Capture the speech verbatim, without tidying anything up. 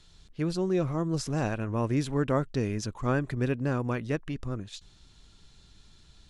He was only a harmless lad, and while these were dark days, a crime committed now might yet be punished.